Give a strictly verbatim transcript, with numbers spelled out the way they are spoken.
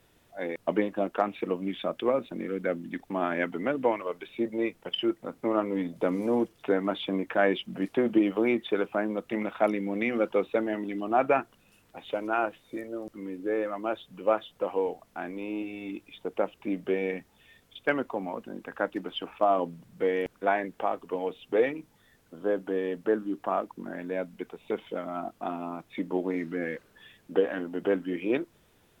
הרבה קאנסל אוף ניו סאות' ווילס, אני לא יודע בדיוק מה היה במלבורן, אבל בסידני פשוט נתנו לנו הזדמנות, מה שנקרא, יש ביטוי בעברית שלפעמים נותנים לך לימונים ואתה עושה מהם לימונדה. השנה עשינו מזה ממש דבש טהור. אני השתתפתי בשתי מקומות, אני תקעתי בשופר בליין פארק ברוס ביי, ובבלוויו פארק, ליד בית הספר הציבורי בבלוויו היל.